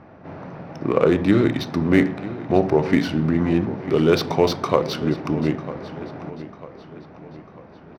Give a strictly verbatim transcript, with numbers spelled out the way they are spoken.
The idea is to make more profits we bring in, the less cost cuts we have to make.